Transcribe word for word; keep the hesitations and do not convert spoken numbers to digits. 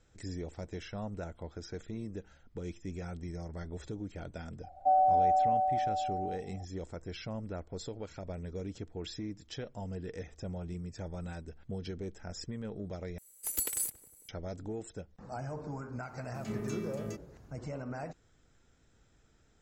ضیافت شام در کاخ سفید با یکدیگر دیدار و گفتگو کردند. آقای ترامپ پیش از شروع این ضیافت شام در پاسخ به خبرنگاری که پرسید چه عامل احتمالی میتواند موجب تصمیم او برای شود گفت